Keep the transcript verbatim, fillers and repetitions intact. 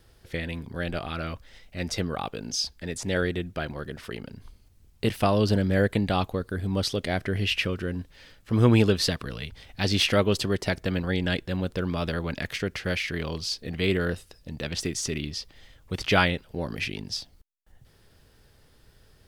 Fanning, Miranda Otto, and Tim Robbins, and it's narrated by Morgan Freeman. It follows an American dock worker who must look after his children, from whom he lives separately, as he struggles to protect them and reunite them with their mother when extraterrestrials invade Earth and devastate cities with giant war machines.